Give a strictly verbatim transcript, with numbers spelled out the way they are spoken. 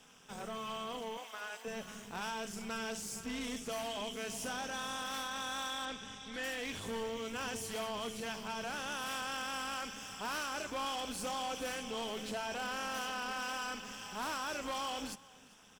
آمده از مستی داغ سرم میخون است یا که حرم ارباب زاده نوکرم ارباب